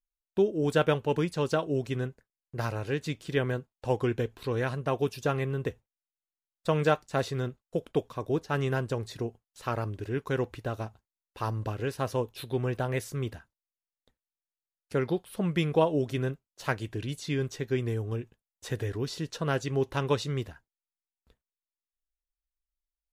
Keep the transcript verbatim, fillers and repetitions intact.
또 오자병법의 저자 오기는 나라를 지키려면 덕을 베풀어야 한다고 주장했는데 정작 자신은 혹독하고 잔인한 정치로 사람들을 괴롭히다가 반발을 사서 죽음을 당했습니다. 결국 손빈과 오기는 자기들이 지은 책의 내용을 제대로 실천하지 못한 것입니다.